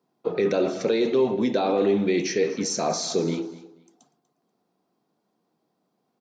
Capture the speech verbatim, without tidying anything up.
ed Alfredo guidavano invece i sassoni.